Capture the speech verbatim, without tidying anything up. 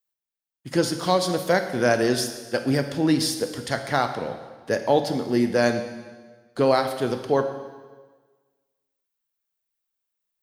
Because the cause and effect of that is that we have police that protect capital, that ultimately then go after the poor